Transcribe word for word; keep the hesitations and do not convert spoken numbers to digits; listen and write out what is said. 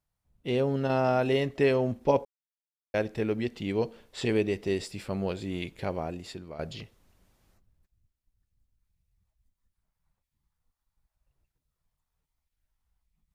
e una lente un po' più magari teleobiettivo se vedete sti famosi cavalli selvaggi.